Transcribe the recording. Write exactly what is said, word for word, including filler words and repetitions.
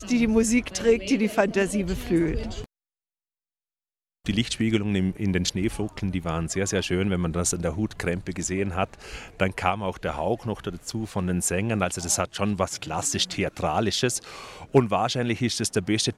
die die Musik trägt, die die Fantasie beflügelt. Die Lichtspiegelungen in den Schneeflocken, die waren sehr, sehr schön, wenn man das an der Hutkrempe gesehen hat. Dann kam auch der Hauch noch dazu von den Sängern, also das hat schon was klassisch Theatralisches. Und wahrscheinlich ist es der beste